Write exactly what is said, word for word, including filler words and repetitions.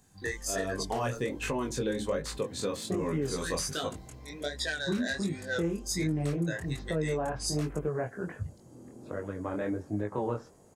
Um, I think trying to lose weight to stop yourself snoring feels like a stunt. In my channel, please, as you have state seen, your name and spell your last name for the record. Certainly, my name is Nicholas